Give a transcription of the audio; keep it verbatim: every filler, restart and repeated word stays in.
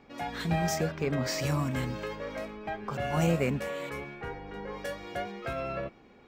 Anuncios que emocionan, conmueven